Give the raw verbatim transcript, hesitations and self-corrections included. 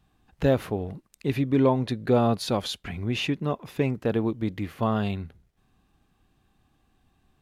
Therefore, if you belong to God's offspring, we should not think that it would be divine